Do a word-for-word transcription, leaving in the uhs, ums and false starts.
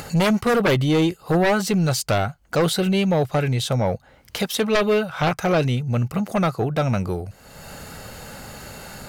नेमफोर बायदियै हौवा जिम्नास्टा गावसोरनि मावफारिनि समाव खेबसेब्लाबो हा-थालानि मोनफ्रोम खनाखौ दांनांगौ।